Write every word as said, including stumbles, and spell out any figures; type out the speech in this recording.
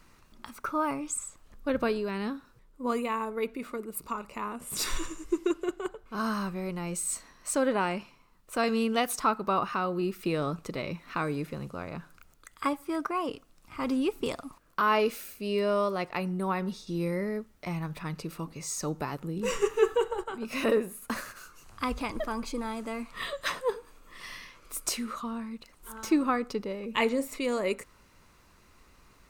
Of course. What about you, Anna? Well, yeah, right before this podcast. Ah, very nice. So did I. So, I mean, let's talk about how we feel today. How are you feeling, Gloria? I feel great. How do you feel? I feel like I know I'm here and I'm trying to focus so badly because I can't function either. It's too hard. It's um, too hard today. I just feel like